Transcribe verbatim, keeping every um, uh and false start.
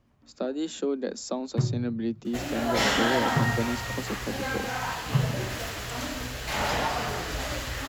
Studies show that sound sustainability standards lower a company's cost of capital.